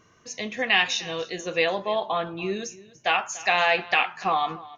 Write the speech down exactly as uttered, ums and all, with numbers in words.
International is available on news dot sky dot com.